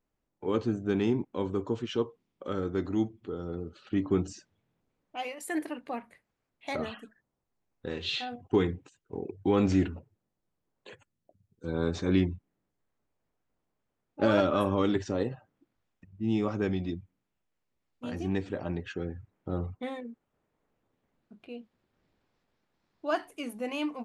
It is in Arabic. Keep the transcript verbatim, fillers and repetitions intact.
What is the name of the coffee shop uh, the group uh, frequents؟ ايوه سنترال بارك. حلوه صح دي. ماشي طب بوينت واحد صفر. آه سليم. اه what اه هقول لك صحيح، اديني واحدة ميديم، عايزين medium. نفرق عنك شوية. اه مم. اوكي. What is the name of